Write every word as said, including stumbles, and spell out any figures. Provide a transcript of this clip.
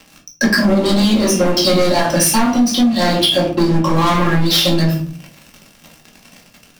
The community is located at the southeastern edge of the agglomeration of